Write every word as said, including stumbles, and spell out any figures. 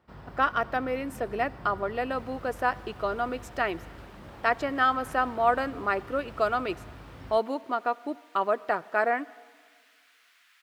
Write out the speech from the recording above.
म्हाका आतां मेरेन सगळ्यांत आवडलेलो बूक आसा इकॉनॉमिक्स टायम्स. ताचें नांव आसा मॉडर्न मायक्रो इकॉनॉमिक्स. हो बूक म्हाका खूब आवडटा कारण